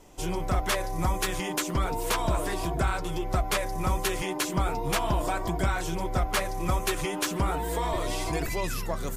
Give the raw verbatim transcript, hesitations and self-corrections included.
No tapete não tem hits, mano. Aceito o dado do tapete, não tem hits, mano. Bato gajo no tapete, não tem hits, mano. Nervoso, escorre